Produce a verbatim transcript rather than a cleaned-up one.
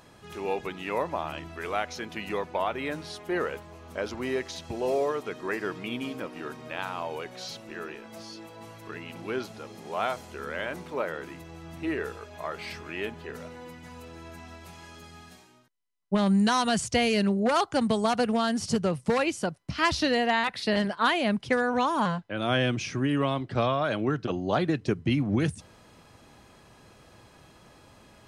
to open your mind, relax into your body and spirit as we explore the greater meaning of your now experience. Bringing wisdom, laughter, and clarity, here are Shri and Kira. Well, namaste and welcome, beloved ones, to the voice of passionate action. I am Kira Ra. And I am Shri Ram Ka, and we're delighted to be with you.